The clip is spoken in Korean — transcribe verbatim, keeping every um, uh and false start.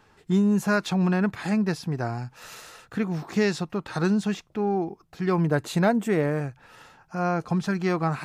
인사청문회는 파행됐습니다. 그리고 국회에서 또 다른 소식도 들려옵니다. 지난주에 아, 검찰개혁안